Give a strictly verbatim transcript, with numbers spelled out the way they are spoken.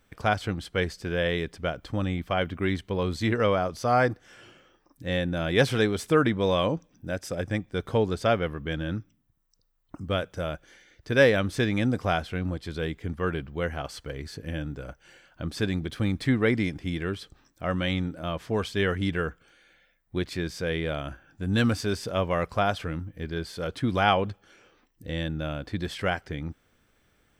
classroom space today. It's about twenty-five degrees below zero outside. And uh, yesterday was thirty below. That's, I think, the coldest I've ever been in. But uh, today I'm sitting in the classroom, which is a converted warehouse space, and uh, I'm sitting between two radiant heaters. Our main uh, forced air heater, which is a uh, the nemesis of our classroom. It is uh, too loud and uh, too distracting.